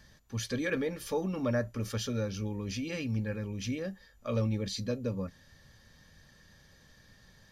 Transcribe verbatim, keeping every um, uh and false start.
Posteriorment fou nomenat professor de zoologia i mineralogia a la Universitat de Bonn.